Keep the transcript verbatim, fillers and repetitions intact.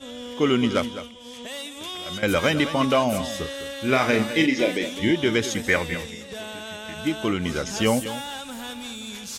colonisateurs. Leur indépendance, la reine Élisabeth deux devait superviser la décolonisation